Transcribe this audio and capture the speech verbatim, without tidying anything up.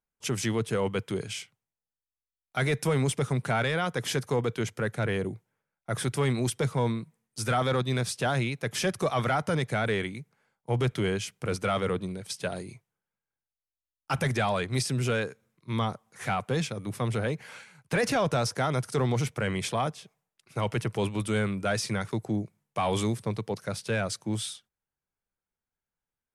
čo v živote obetuješ. Ak je tvojim úspechom kariéra, tak všetko obetuješ pre kariéru. Ak sú tvojim úspechom zdravé rodinné vzťahy, tak všetko a vrátane kariéry obetuješ pre zdravé rodinné vzťahy. A tak ďalej. Myslím, že ma chápeš a dúfam, že hej. Tretia otázka, nad ktorou môžeš premýšľať, a opäť ťa pozbudzujem, daj si na chvíľku pauzu v tomto podcaste a skús